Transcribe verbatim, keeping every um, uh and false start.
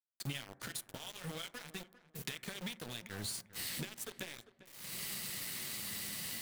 yeah, Chris Paul or whoever, I think they could beat the Lakers. That's the thing.